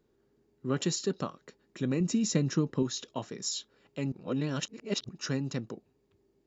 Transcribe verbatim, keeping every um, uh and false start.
Rochester Park, Clementi Central Post Office and Tren Temple.